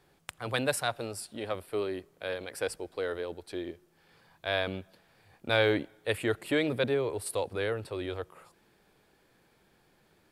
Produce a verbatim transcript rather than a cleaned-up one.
And when this happens, you have a fully um, accessible player available to you. Um, now, if you're queuing the video, it will stop there until the user